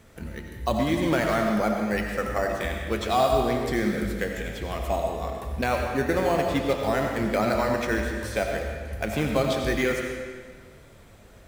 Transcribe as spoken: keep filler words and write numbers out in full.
I'll be using my arm and weapon rig for Partisan, which I'll have a link to in the description if you want to follow along. Now, you're going to want to keep the arm and gun armatures separate. I've seen a bunch of videos